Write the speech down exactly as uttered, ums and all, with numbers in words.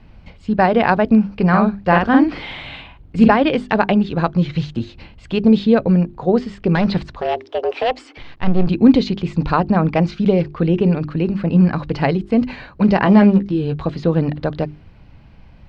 Sie beide arbeiten genau ja, daran. Sie beide ist aber eigentlich überhaupt nicht richtig. Es geht nämlich hier um ein großes Gemeinschaftsprojekt gegen Krebs, an dem die unterschiedlichsten Partner und ganz viele Kolleginnen und Kollegen von Ihnen auch beteiligt sind. Unter anderem die Professorin Doktor